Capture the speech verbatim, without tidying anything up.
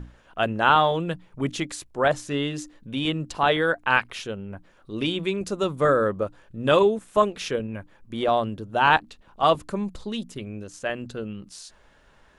A noun which expresses the entire action, leaving to the verb no function beyond that of completing the sentence.